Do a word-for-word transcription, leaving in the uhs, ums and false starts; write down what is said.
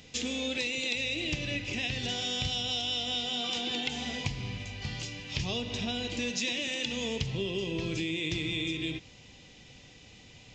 সুরের খেলা হঠাৎ যেন ভোরে